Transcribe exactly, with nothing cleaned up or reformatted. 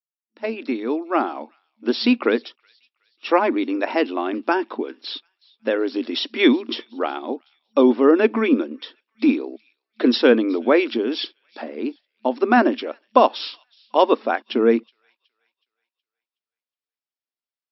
Pay-deal row. The secret? Try reading the headline backwards. There is a dispute, row, over an agreement, deal, concerning the wages, pay, of the manager, boss, of a factory.